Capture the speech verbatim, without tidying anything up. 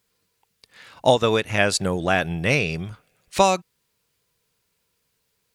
Although it has no Latin name, fog